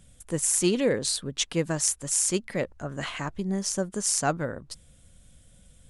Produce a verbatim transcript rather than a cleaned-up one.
The cedars, which give us the secret of the happiness of the suburbs.